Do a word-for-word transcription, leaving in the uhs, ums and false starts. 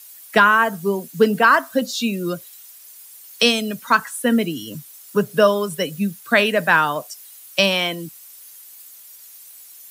God will, when God puts you in proximity with those that you've prayed about and